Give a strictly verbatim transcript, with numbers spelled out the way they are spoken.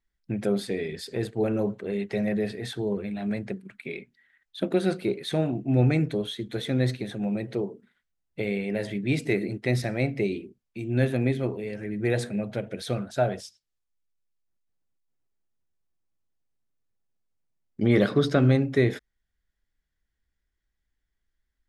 Entonces, es bueno eh, tener es- eso en la mente porque son cosas que son momentos, situaciones que en su momento eh, las viviste intensamente y, y no es lo mismo eh, revivirlas con otra persona, ¿sabes? Mira, justamente